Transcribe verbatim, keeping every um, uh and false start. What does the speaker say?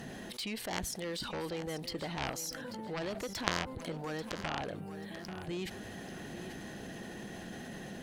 two fasteners holding them to the house, one at the top and one at the bottom. Leave